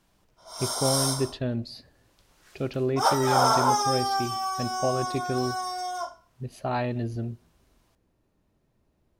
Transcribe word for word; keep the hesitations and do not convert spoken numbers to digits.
He coined the terms "totalitarian democracy" and "political messianism".